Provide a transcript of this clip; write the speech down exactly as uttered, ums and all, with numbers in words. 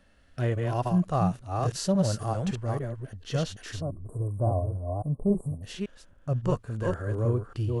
I have often thought that someone ought to write a just tribute to the valor and patience, a book of their heroic deeds.